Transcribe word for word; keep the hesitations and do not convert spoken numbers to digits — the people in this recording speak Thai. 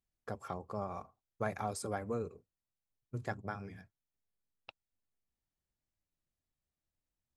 กับเขาก็ Whiteout Survivor รู้จักบ้างไหมครับ